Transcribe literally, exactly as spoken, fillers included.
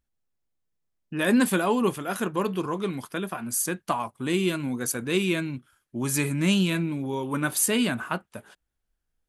لان في الاول وفي الاخر برضو الراجل مختلف عن الست عقليا وجسديا وذهنيا و... ونفسيا حتى.